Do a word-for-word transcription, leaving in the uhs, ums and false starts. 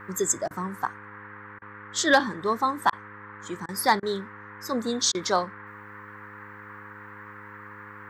出自己的方法。试了很多方法，举凡算命、诵经持咒，